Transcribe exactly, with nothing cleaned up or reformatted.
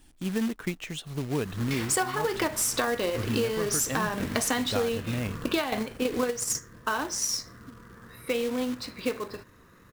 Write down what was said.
Even the creatures of the wood knew. So how it got started is um, essentially, again, it was us failing to be able to